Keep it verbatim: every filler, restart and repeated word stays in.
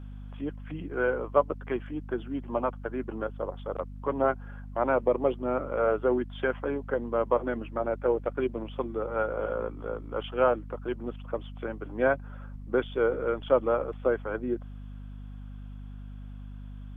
في ضبط كيفيه تزويد المناطق هذه بالماء سبع سنوات. كنا معناها برمجنا زاويه الشافعي، وكان برنامج معناها تو تقريبا وصل الاشغال تقريبا نسبه خمسة وتسعين بالمئة باش ان شاء الله الصيف هذه